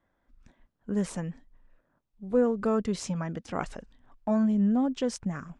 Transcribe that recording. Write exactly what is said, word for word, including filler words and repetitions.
Listen, we'll go to see my betrothed, only not just now.